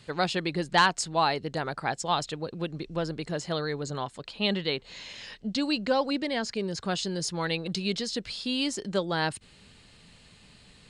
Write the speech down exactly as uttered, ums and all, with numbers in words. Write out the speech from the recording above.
Russia because that's why the Democrats lost. It wouldn't be, wasn't because Hillary was an awful candidate. Do we go? We've been asking this question this morning. Do you just appease the left